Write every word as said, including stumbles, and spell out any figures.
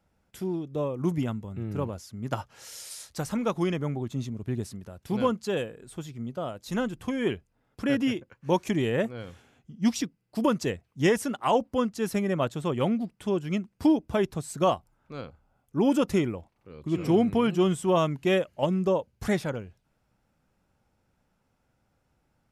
to the Ruby 한번 음. 들어봤습니다. 자, 삼가 고인의 명복을 진심으로 빌겠습니다. 두 네. 번째 소식입니다. 지난주 토요일 프레디 머큐리의 네. 육십구 번째, 육십구 번째 생일에 맞춰서 영국 투어 중인 푸 파이터스가 네. 로저 테일러 그렇죠. 그리고 존 폴 존스와 함께 언더 프레셔를